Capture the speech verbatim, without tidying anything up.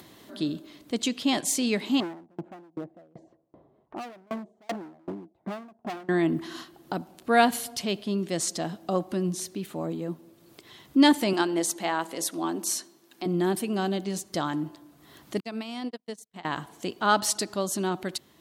that you can't see your hand in front of your face. Oh, and then suddenly you turn the corner and a breathtaking vista opens before you. Nothing on this path is once, and nothing on it is done. The demand of this path, the obstacles and opportunities,